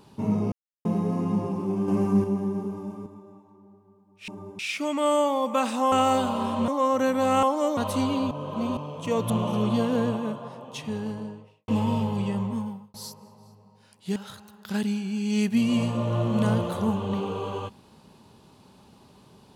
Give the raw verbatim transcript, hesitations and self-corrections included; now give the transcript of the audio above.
شما بهار راحتی جادو روی چشمای ماست، یخت غریبی نکنی.